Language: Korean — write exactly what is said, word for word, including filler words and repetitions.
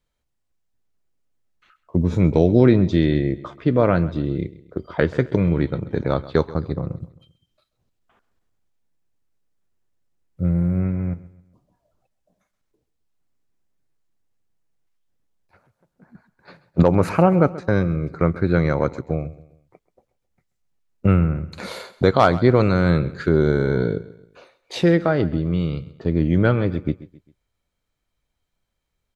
그 무슨 너구리인지 카피바라인지 그 갈색 동물이던데 내가 기억하기로는. 음, 너무 사람 같은 그런 표정이어가지고. 음, 내가 알기로는 그 칠가이 밈이 되게 유명해지기,